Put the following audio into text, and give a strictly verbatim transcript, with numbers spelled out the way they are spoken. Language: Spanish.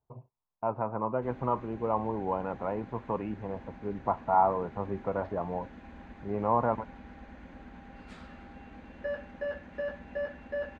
O sea, se nota que es una película muy buena, trae esos orígenes así del pasado, de esas historias de amor. Y no, realmente,